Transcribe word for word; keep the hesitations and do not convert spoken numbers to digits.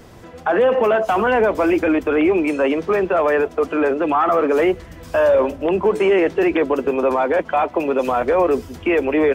அதே போல தமிழக பள்ளிக்கல்வித்துறையும் இந்த இன்ஃபுளுன்சா வைரஸ் தொற்றிலிருந்து மாணவர்களை முன்கூட்டியே எச்சரிக்கைப்படுத்தும் விதமாக, காக்கும் விதமாக ஒரு முக்கிய முடிவை